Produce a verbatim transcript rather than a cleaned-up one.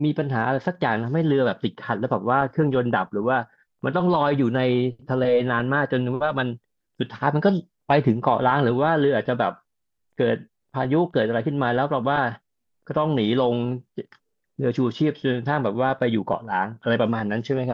มีปัญหาอะไรสักอย่างทำให้เรือแบบติดขัดแล้วแบบว่าเครื่องยนต์ดับหรือว่ามันต้องลอยอยู่ในทะเลนานมากจนว่ามันสุดท้ายมันก็ไปถึงเกาะล้างหรือว่าเรืออาจจะแบบเกิดพายุเกิดอะไรขึ้นมาแล้วแบบว่าก็ต้องหนีลงเรือชูชีพจนกระทั่งแบบว่าไปอยู่เกาะล้างอะไรประมาณนั้นใช่ไหม